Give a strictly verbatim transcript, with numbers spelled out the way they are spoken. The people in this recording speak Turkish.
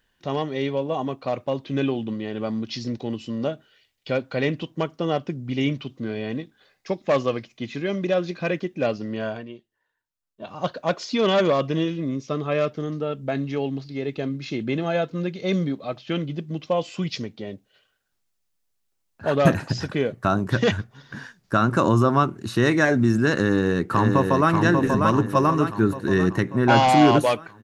Tamam eyvallah ama karpal tünel oldum yani ben bu çizim konusunda. Ka- kalem tutmaktan artık bileğim tutmuyor yani. Çok fazla vakit geçiriyorum. Birazcık hareket lazım ya. Hani ya ak- aksiyon abi, adrenalin insan hayatının da bence olması gereken bir şey. Benim hayatımdaki en büyük aksiyon gidip mutfağa su içmek yani. O da artık sıkıyor. Kanka. Kanka o zaman şeye gel bizle, e, kampa Ee, falan gel. kampa Biz falan balık gel. falan da tutuyoruz. E, tekneyle Aa açılıyoruz. bak.